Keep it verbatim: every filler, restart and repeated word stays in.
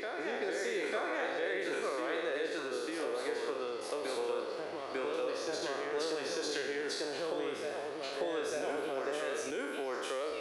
Yeah, you can see it. There he's just right in the edge of the field. I guess for the folks that build up. Lovely sister here. Lovely sister here. It's going to help me pull this Newford truck.